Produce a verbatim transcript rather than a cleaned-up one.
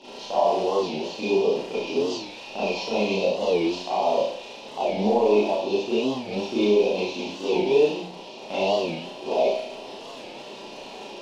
starting on the field of pictures and explaining that those are, are morally uplifting, material that makes you feel good, and like